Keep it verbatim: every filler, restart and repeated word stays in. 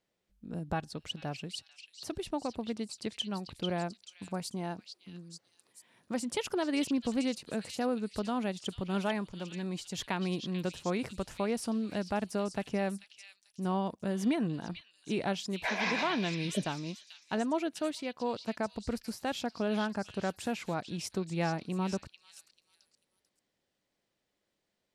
bardzo przydarzyć. Co byś mogła powiedzieć dziewczynom, które właśnie... Właśnie ciężko nawet jest mi powiedzieć, chciałyby podążać, czy podążają podobnymi ścieżkami do twoich, bo twoje są bardzo takie, no, zmienne i aż nieprzewidywalne miejscami. Ale może coś jako taka po prostu starsza koleżanka, która przeszła i studia, i ma doktorat,